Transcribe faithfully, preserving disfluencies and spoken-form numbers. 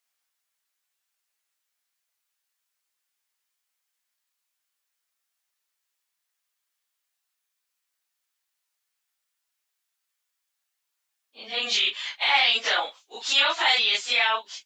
Entendi. É, então, o que eu faria se é algo